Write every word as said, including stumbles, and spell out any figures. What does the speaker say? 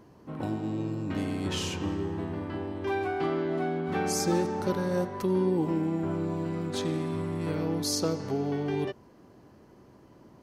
um bicho secreto, um dia o sabor